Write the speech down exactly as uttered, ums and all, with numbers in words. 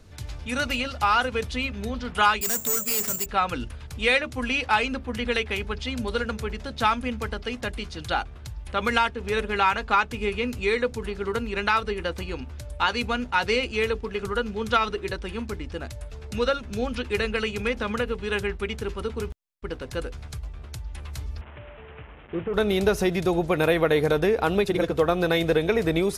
இறுதியில் ஆறு வெற்றி மூன்று டிரா என தோல்வியை சந்திக்காமல் ஏழு புள்ளி ஐந்து புள்ளிகளை கைப்பற்றி முதலிடம் பிடித்து சாம்பியன் பட்டத்தை தட்டிச் சென்றார். தமிழ்நாட்டு வீரர்களான கார்த்திகேயன் ஏழு புள்ளிகளுடன் இரண்டாவது இடத்தையும், அதிபன் அதே ஏழு புள்ளிகளுடன் மூன்றாவது இடத்தையும் பிடித்தனர். முதல் மூன்று இடங்களையுமே தமிழக வீரர்கள் பிடித்திருப்பது குறிப்பிடத்தக்கது. இத்துடன் இந்த செய்தி தொகுப்பு நிறைவடைகிறது. அண்மை செய்திகளுக்கு தொடர்ந்து இணைந்திருங்கள். இது நியூஸ்